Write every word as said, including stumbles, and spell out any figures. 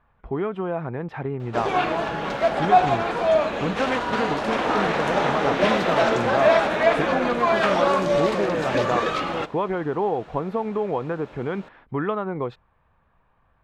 보여줘야 하는 자리입니다. 원점의 길을 놓칠 수 있는 점은 나쁜 인사 같습니다. 대통령의 사생활은 보호되어야 합니다. 그와 별개로 권성동 원내대표는 물러나는 것이